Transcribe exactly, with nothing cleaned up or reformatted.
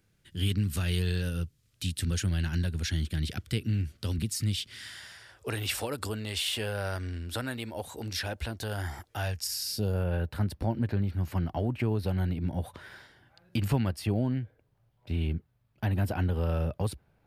reden, weil die zum Beispiel meine Anlage wahrscheinlich gar nicht abdecken. Darum geht's nicht. Oder nicht vordergründig, ähm, sondern eben auch um die Schallplatte als äh, Transportmittel nicht nur von Audio, sondern eben auch Information, die eine ganz andere Ausprägung